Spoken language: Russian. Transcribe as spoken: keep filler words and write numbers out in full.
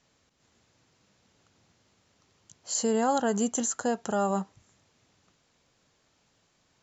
сериал родительское право